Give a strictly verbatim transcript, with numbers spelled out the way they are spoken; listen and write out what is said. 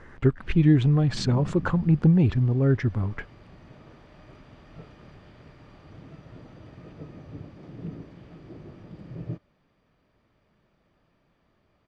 Dirk Peters and myself accompanied the mate in the larger boat.